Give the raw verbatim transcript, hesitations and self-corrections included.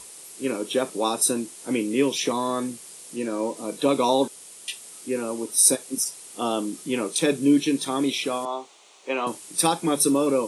you know, Jeff Watson, I mean, Neil Schon, you know, uh, Doug Aldrich, you know, with Saints, um, you know, Ted Nugent, Tommy Shaw, you know, Taka Matsumoto,